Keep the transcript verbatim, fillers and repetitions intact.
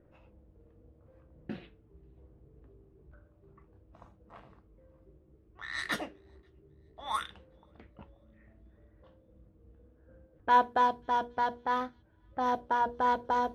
Ba ba ba ba ba ba ba ba ba